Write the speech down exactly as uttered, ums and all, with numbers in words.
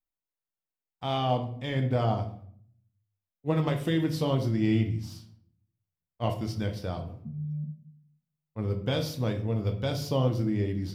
Um, and uh, one of my favorite songs of the eighties off this next album. One of the best, my one of the best songs of the eighties.